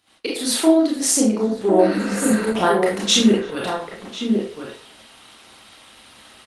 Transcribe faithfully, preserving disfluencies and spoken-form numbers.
It was formed of a single broad plank of the tulip wood.